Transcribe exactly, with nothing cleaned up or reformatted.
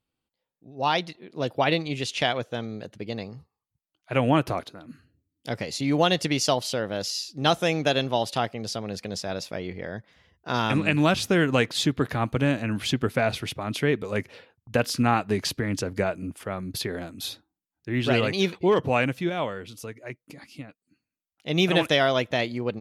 Why, like, why didn't you just chat with them at the beginning? I don't want to talk to them. Okay, so you want it to be self-service. Nothing that involves talking to someone is going to satisfy you here. Um, Unless they're, like, super competent and super fast response rate, but, like, that's not the experience I've gotten from C R Ms. They're usually right, like, even, we'll reply in a few hours. It's like, I, I can't. And even if they are like that, you wouldn't